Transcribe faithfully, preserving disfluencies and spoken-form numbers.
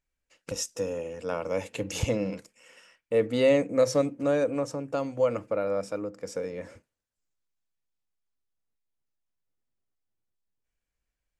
Este, la verdad es que bien, es bien, no son, no, no son tan buenos para la salud que se diga.